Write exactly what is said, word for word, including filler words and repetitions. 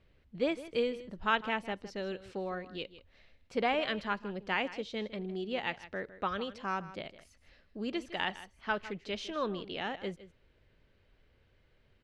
This is the podcast episode for you. Today, I'm talking with dietitian and media expert Bonnie Taub Dix. We discuss how traditional media is